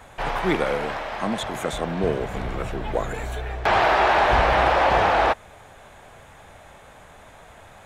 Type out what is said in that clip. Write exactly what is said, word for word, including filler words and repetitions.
Aquilo, I must confess I'm more than a little worried.